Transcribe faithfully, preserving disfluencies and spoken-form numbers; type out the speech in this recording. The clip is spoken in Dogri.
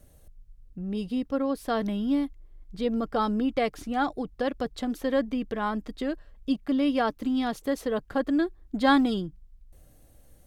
मिगी भरोसा नेईं ऐ जे मकामी टैक्सियां उत्तर पच्छम सरहद्दी प्रांत च इक्कले यात्रियें आस्तै सुरक्खत न जां नेईं।